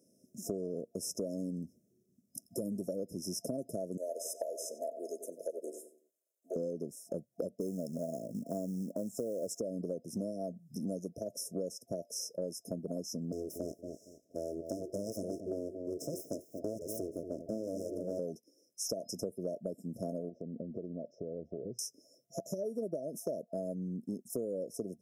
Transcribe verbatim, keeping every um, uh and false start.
for Australian game developers is kind of carving out a space in that really competitive world of, of, of being online. Um, and for Australian developers now, you know, the PAX West, PAX Oz combination with uh, start to talk about making panels and, and getting that share of voice. How are you going to balance that um, for a, sort of